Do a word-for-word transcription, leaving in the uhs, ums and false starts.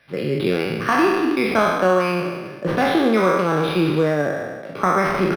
that you're doing. How do you keep yourself going, especially when you're working on issues where progress takes